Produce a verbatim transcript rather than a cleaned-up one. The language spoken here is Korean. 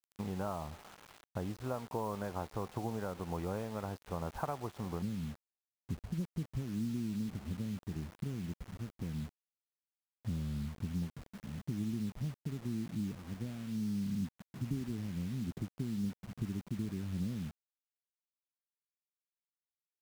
이나 이슬람권에 가서 조금이라도 뭐 여행을 하시거나 살아보신 분, 태극기에 울리는 그 대장들이 서로 이제 다섯견, 그 울리는 사실은 이 아잔 기도를 하는, 독도에 있는 기도를 기도를 하는